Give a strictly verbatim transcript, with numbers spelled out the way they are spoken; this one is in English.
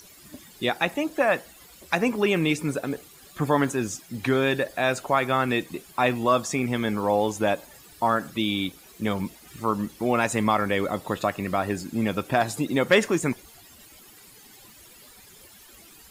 Yeah, I think that I think Liam Neeson's I mean, performance is good as Qui-Gon. It, I love seeing him in roles that aren't the, you know, for when I say modern day, of course, talking about his, you know, the past, you know, basically since